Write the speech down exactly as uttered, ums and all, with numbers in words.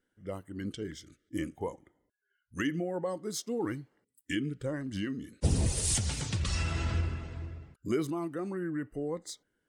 documentation, end quote. Read more about this story in the Times-Union. Liz Montgomery reports